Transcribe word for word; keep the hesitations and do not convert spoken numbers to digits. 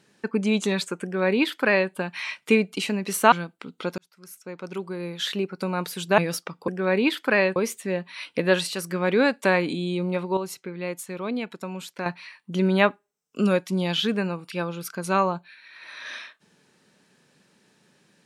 Так удивительно, что ты говоришь про это. Ты ведь еще написал про то, что вы с твоей подругой шли, потом мы обсуждали ее спокойно. Ты говоришь про это спокойствие. Я даже сейчас говорю это, и у меня в голосе появляется ирония, потому что для меня, ну, это неожиданно. Вот я уже сказала,